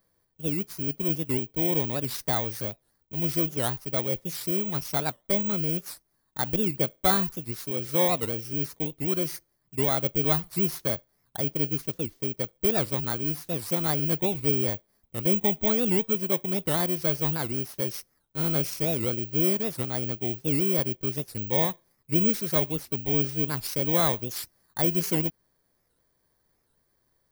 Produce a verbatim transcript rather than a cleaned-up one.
e título de doutor honoris causa. No Museu de Arte da U F C, uma sala permanente abriga parte de suas obras e esculturas doada pelo artista. A entrevista foi feita pela jornalista Janaína Gouveia. Também compõe o núcleo de documentários as jornalistas Ana Célia Oliveira, Janaína Gouveia, Arituza Timbó, Vinícius Augusto Bozo e Marcelo Alves. A edição do